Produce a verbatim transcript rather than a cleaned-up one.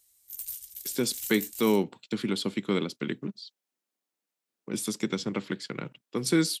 este aspecto un poquito filosófico de las películas. Estas que te hacen reflexionar. Entonces,